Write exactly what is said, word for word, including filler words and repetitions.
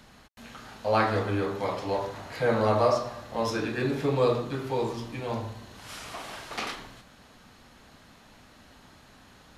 I like your video quite a lot. Cameradas, alltså I didn't film it before, you know.